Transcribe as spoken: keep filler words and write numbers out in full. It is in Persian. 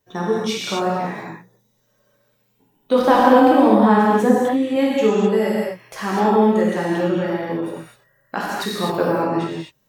نبود چیکار کردم. دختر خالم که با ما حرف میزد توی یه جمله تمام اون دلتنگی رو به من گفت. وقتی توی کافه برامش